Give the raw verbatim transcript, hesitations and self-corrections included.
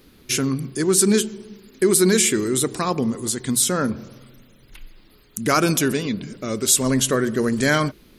It was an it was an issue. It was a problem. It was a concern. God intervened. Uh, the swelling started going down.